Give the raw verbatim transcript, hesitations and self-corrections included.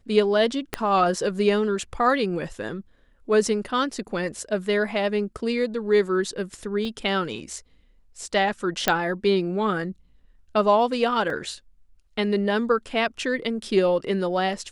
The alleged cause of the owners parting with them was in consequence of their having cleared the rivers of three counties, Staffordshire being one, of all the otters, and the number captured and killed in the last